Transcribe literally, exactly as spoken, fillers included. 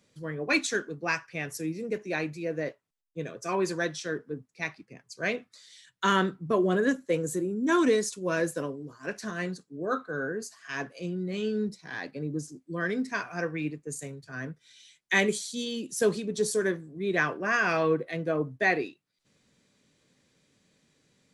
was wearing a white shirt with black pants. So he didn't get the idea that, you know, it's always a red shirt with khaki pants, right? Um, but one of the things that he noticed was that a lot of times workers have a name tag, and he was learning to, how to read at the same time. And he, so he would just sort of read out loud and go, Betty.